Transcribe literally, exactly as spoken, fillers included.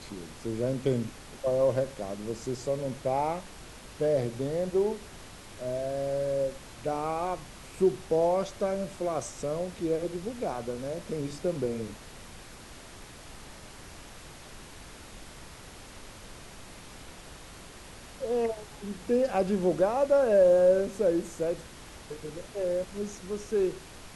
Você já entendeu qual é o recado. Você só não está perdendo é, da suposta inflação que é divulgada, né? Tem isso também. É, tem- a divulgada é essa aí, sete. É, mas se você